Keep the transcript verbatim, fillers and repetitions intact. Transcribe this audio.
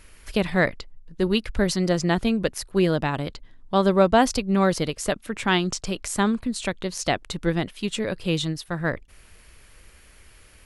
get hurt. The weak person does nothing but squeal about it, while the robust ignores it except for trying to take some constructive step to prevent future occasions for hurt.